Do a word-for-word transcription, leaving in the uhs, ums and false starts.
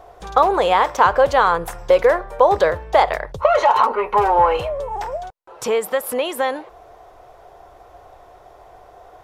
Only at Taco John's. Bigger, bolder, better. Who's a hungry boy? 'Tis the sneezin'.